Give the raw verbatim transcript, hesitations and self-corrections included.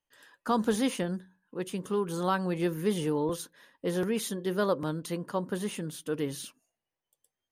Composition, which includes the language of visuals, is a recent development in composition studies.